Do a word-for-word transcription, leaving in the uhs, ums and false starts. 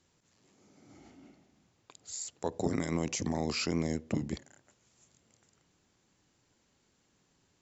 спокойной ночи малыши на ютубе